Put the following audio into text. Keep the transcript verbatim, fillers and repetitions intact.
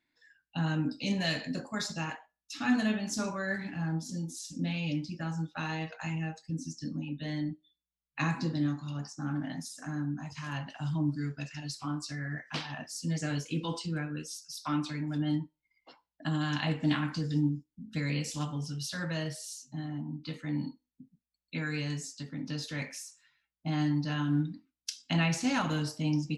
Um, in the, the course of that time that I've been sober, um, since May in two thousand five, I have consistently been active in Alcoholics Anonymous. Um, I've had a home group, I've had a sponsor. Uh, as soon as I was able to, I was sponsoring women. Uh, I've been active in various levels of service and different areas, different districts. And, um, and I say all those things